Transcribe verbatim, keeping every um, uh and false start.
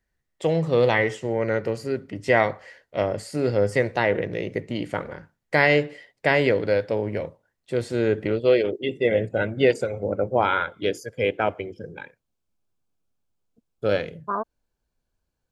综合来说呢，都是比较呃适合现代人的一个地方啊，该该有的都有。就是比如说有一些人喜欢夜生活的话，也是可以到槟城来。对。好。